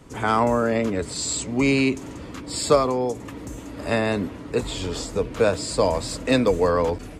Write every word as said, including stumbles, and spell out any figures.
Powering, it's sweet, subtle, and it's just the best sauce in the world.